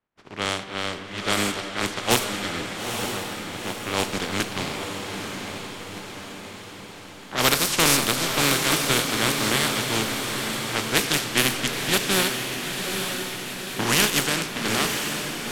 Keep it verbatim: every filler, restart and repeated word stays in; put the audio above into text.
Oder, äh, wie dann das Ganze ausgegangen ist, also noch laufende Ermittlungen oder so. Aber das ist schon das ist schon 'ne ganze 'ne ganze Menge. Also, tatsächlich verifizierte Real Events, die benach